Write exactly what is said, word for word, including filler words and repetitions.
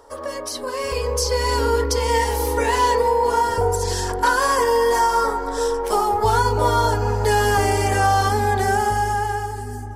Between two different worlds, I long for one more night on earth.